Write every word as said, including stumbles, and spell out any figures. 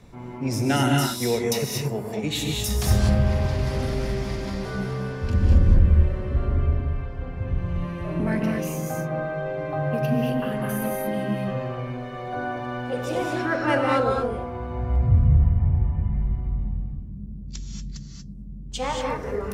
He's not your typical patient. Marcus, you can be honest with me. It didn't hurt my mom. Jack hurt my mom.